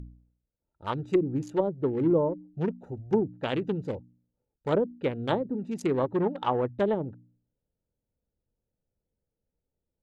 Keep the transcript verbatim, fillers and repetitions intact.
आमचेर विस्वास दवरलो म्हूण खूब्ब उपकारी तुमचो. परत केन्नाय तुमची सेवा करूंक आवडटलें आमकां.